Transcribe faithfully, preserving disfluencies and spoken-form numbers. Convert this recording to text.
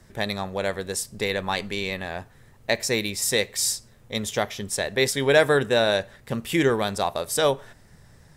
depending on whatever this data might be in a x eighty-six instruction set, basically whatever the computer runs off of. So